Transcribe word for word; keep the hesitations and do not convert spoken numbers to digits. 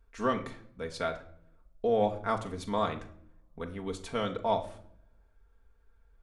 Drunk, they said, or out of his mind, when he was turned off.